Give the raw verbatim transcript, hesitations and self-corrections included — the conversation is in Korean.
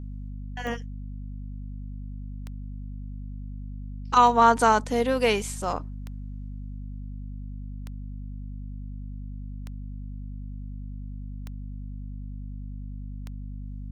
응. 아, 맞아. 대륙에 있어.